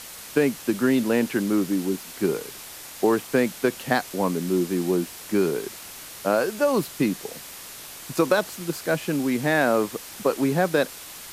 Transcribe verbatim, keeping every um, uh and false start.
think the Green Lantern movie was good, or think the Catwoman movie was good. Uh, those people. So that's the discussion we have, but we have that